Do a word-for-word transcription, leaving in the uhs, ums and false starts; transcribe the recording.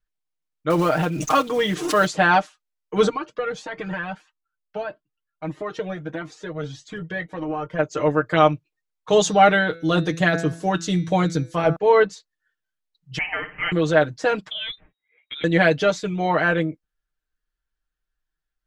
Nova had an ugly first half. It was a much better second half, but unfortunately the deficit was just too big for the Wildcats to overcome. Cole Swider led the Cats with fourteen points and five boards. Junior Samuels added ten points. Then you had Justin Moore adding